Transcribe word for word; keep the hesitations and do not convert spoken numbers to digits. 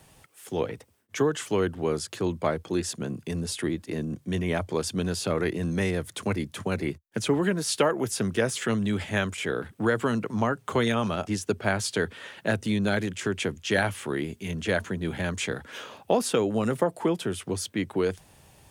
Floyd. George Floyd was killed by policemen in the street in Minneapolis, Minnesota in May of twenty twenty. And so we're going to start with some guests from New Hampshire. Reverend Mark Koyama, he's the pastor at the United Church of Jaffrey in Jaffrey, New Hampshire. Also, one of our quilters we'll speak with,